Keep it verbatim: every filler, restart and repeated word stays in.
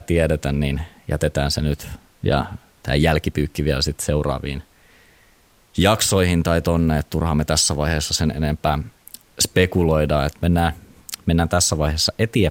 tiedetä, niin jätetään se nyt ja tämä jälkipyykki vielä sitten seuraaviin jaksoihin tai tonne, että turhaan me tässä vaiheessa sen enempää spekuloidaan, että mennään, mennään tässä vaiheessa eteenpäin.